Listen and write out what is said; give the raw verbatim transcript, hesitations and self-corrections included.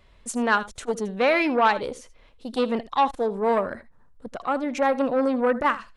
His mouth twisted very widest. He gave an awful roar, but the other dragon only roared back,